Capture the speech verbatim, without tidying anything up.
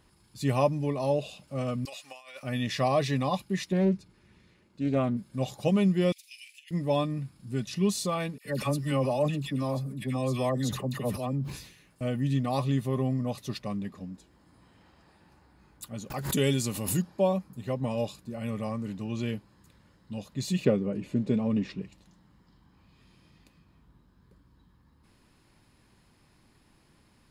Sie haben wohl auch ähm, nochmal eine Charge nachbestellt, die dann noch kommen wird. Irgendwann wird Schluss sein. Er kann es mir aber auch nicht genau, genau sagen. Es kommt darauf an, äh, wie die Nachlieferung noch zustande kommt. Also aktuell ist er verfügbar. Ich habe mir auch die eine oder andere Dose noch gesichert, weil ich finde den auch nicht schlecht.